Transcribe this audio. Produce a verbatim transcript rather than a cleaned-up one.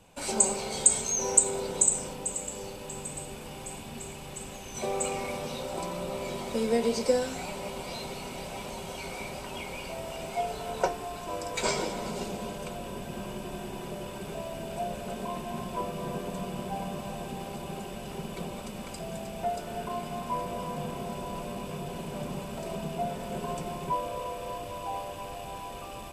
Are you ready to go?